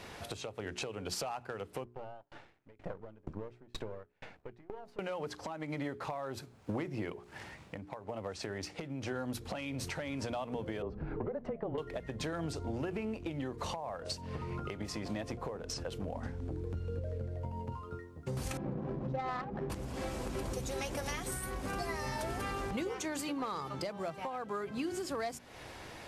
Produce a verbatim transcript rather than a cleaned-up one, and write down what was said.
To shuffle your children to soccer, to football, make that run to the grocery store. But do you also know what's climbing into your cars with you? In part one of our series, Hidden Germs, Planes, Trains, and Automobiles, we're going to take a look at the germs living in your cars. A B C's Nancy Cordes has more. Jack, did you make a mess? No. New Jersey mom Deborah Farber uses her S